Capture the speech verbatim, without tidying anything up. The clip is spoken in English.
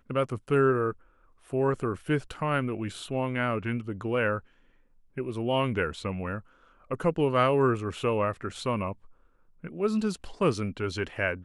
About the third or fourth or fifth time that we swung out into the glare, it was along there somewhere, a couple of hours or so after sunup. It wasn't as pleasant as it had